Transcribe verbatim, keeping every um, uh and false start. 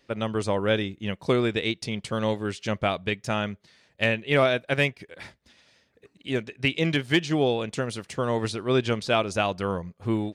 the numbers already. You know, clearly the eighteen turnovers jump out big time. And, you know, I, I think, you know, the, the individual in terms of turnovers that really jumps out is Al Durham, who